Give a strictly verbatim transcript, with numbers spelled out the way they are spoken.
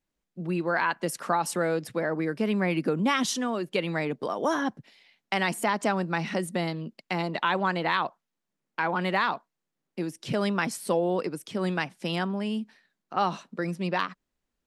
we were at this crossroads where we were getting ready to go national. It was getting ready to blow up. And I sat down with my husband and I wanted out. I wanted out. It was killing my soul. It was killing my family. Oh, brings me back.